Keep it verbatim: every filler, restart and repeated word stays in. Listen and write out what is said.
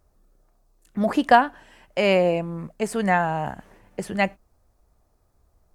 Mujica eh, es una... Es una